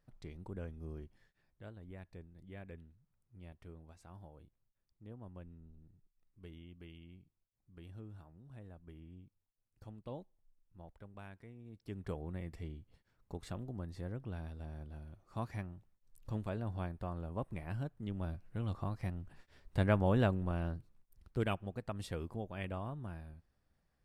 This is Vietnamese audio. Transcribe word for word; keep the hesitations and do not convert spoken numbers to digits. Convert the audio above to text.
phát triển của đời người, đó là gia đình, gia đình, nhà trường và xã hội. Nếu mà mình bị bị bị hư hỏng hay là bị không tốt một trong ba cái chân trụ này thì cuộc sống của mình sẽ rất là là là khó khăn. Không phải là hoàn toàn là vấp ngã hết, nhưng mà rất là khó khăn. Thành ra mỗi lần mà tôi đọc một cái tâm sự của một ai đó mà